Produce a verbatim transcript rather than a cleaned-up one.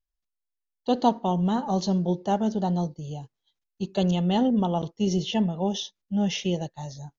Tot el Palmar els envoltava durant el dia, i Canyamel, malaltís i gemegós, no eixia de casa.